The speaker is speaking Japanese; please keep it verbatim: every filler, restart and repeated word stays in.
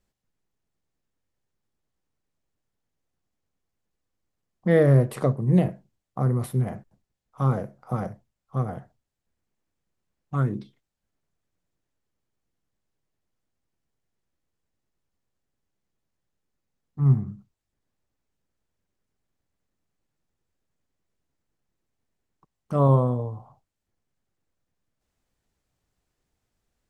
ええ、近くにね、ありますね。はい、はい、はい、はい。うん。ああ、